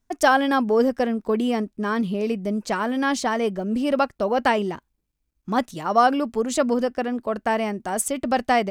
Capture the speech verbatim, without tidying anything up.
ಚಾಲನಾ ಬೋಧಕರನ್ ಕೊಡಿ ಅಂತ ನಾನ್ ಹೇಳಿದ್ದನ್ ಚಾಲನಾ ಶಾಲೆ ಗಂಭೀರವಾಗ್ ತಗೋತಾ ಇಲ್ಲ ಮತ್ ಯಾವಾಗ್ಲೂ ಪುರುಷ ಬೋಧಕರನ್ ಕೊಡ್ತಾರೆ ಅಂತ ಸಿಟ್ಟ್ ಬರ್ತಾ ಇದೆ.